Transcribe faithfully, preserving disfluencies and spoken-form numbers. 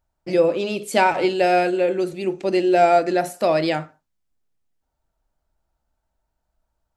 Inizia il- l- lo sviluppo del- della storia.